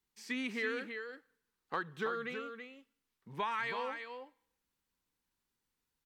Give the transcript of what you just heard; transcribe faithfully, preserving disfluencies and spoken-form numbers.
see here, see here are dirty, are dirty vile, vile